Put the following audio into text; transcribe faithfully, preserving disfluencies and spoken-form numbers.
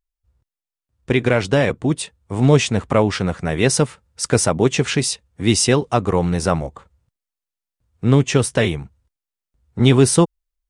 Преграждая путь, в мощных проушинах навесов, скособочившись, висел огромный замок. «Ну чё стоим? Невысокий